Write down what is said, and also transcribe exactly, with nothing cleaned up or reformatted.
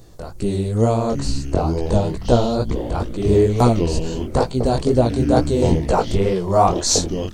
Ducky rocks, duck, duck, duck, ducky rocks, ducky, ducky, ducky, ducky, ducky rocks.